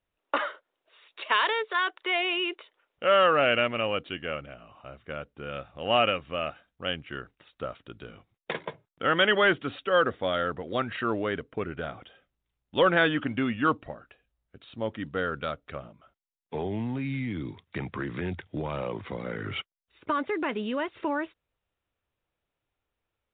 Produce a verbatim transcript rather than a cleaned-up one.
Status update. All right, I'm going to let you go now. I've got uh, a lot of uh, ranger stuff to do. There are many ways to start a fire, but one sure way to put it out. Learn how you can do your part at Smokey Bear dot com. Only you can prevent wildfires. Sponsored by the U S Forest